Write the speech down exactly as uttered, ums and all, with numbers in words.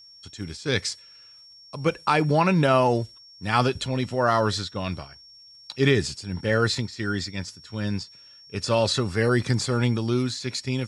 So two to six. But I want to know, now that twenty-four hours has gone by, it is. It's an embarrassing series against the Twins. It's also very concerning to lose sixteen of